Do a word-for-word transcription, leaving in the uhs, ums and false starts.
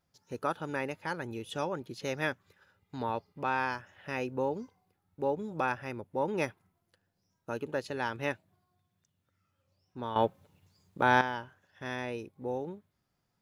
Thì code hôm nay nó khá là nhiều số anh chị xem ha. một ba hai bốn bốn ba hai một bốn nha. Rồi chúng ta sẽ làm ha. một ba hai bốn